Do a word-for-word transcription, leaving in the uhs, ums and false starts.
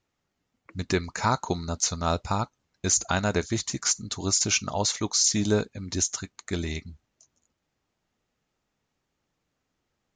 Mit dem Kakum-Nationalpark ist einer der wichtigsten touristischen Ausflugsziele im Distrikt gelegen.